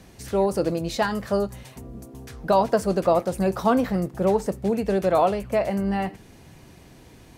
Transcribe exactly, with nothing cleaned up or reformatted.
Das Floss oder meine Schenkel, geht das oder geht das nicht? Kann ich einen grossen Pulli darüber anlegen? Einen